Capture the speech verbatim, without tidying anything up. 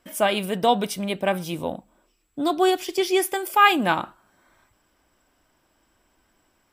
i wydobyć mnie prawdziwą. No bo ja przecież jestem fajna.